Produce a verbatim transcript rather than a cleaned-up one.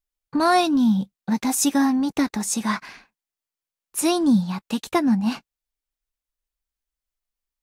前に私が見た年が、ついにやってきたのね。